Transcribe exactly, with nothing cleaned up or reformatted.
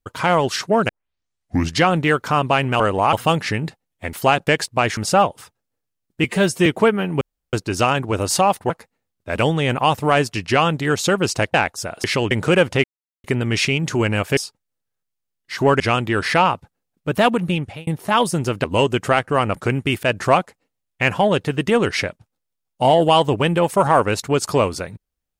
Kyle Schwartz, whose John Deere combine malfunctioned and flat-fixed by himself, because the equipment was designed with a software that only an authorized John Deere service tech access and could have taken the machine to an office Schwartz John Deere shop, but that would mean paying thousands of dollars to load the tractor on a couldn't-be-fed truck and haul it to the dealership, all while the window for harvest was closing.